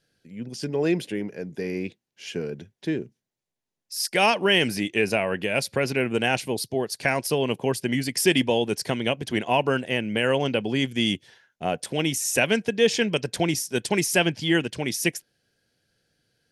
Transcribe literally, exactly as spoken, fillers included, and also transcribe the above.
You listen to Lamestream, and they should too. Scott Ramsey is our guest, president of the Nashville Sports Council, and of course the Music City Bowl that's coming up between Auburn and Maryland. I believe the uh, twenty-seventh edition, but the twenty the twenty-seventh year, the twenty-sixth